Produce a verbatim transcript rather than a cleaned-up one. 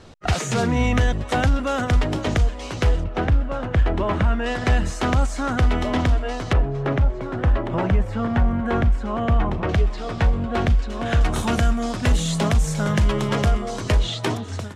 صمیم قلبم با همه احساسم پای تو موندم تا پای تو موندم تا خودمو بشناسم